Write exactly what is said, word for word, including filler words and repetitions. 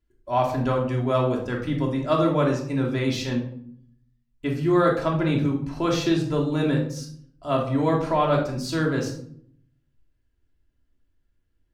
often don't do well with their people. The other one is innovation. If you're a company who pushes the limits of your product and service,